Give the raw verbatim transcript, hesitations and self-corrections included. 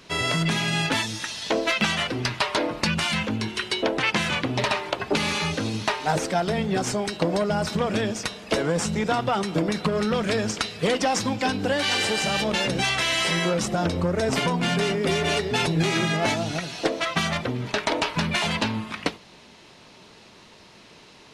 Las caleñas son como las flores, que vestidas van de mil colores. Ellas nunca entregan sus amores si no están correspondidas.